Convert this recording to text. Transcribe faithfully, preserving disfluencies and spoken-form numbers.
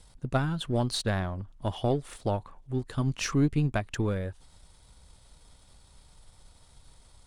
The bars once down, a whole flock will come trooping back to Earth.